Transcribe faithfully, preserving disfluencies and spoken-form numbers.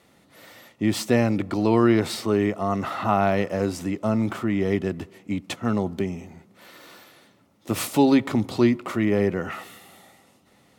You stand gloriously on high as the uncreated, eternal being, the fully complete creator.